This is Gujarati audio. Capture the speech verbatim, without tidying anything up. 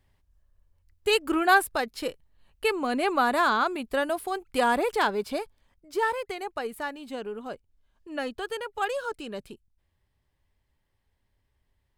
તે ઘૃણાસ્પદ છે કે મને મારા આ મિત્રનો ફોન ત્યારે જ આવે છે જ્યારે તેને પૈસાની જરૂર હોય, નહીં તો તેને પડી હોતી નથી.